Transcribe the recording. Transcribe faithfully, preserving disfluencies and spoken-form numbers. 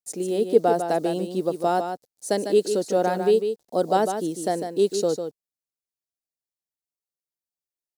اس لیے کہ بعض تابعین کی وفات سن ایک سو چورانوے اور بعض کی سن ایک سو